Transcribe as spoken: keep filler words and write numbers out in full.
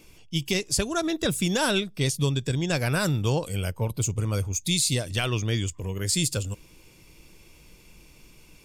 y que seguramente al final, que es donde termina ganando en la Corte Suprema de Justicia, ya los medios progresistas, ¿no?